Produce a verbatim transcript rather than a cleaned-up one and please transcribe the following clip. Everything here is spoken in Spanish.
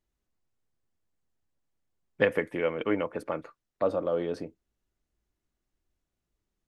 Efectivamente. Uy, no, qué espanto. Pasar la vida así.